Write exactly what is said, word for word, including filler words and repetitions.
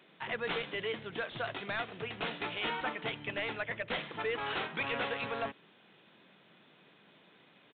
I ever get to this, so just shut your mouth and please move your hips. I can take a name like I can take a piss. Speaking of the evil,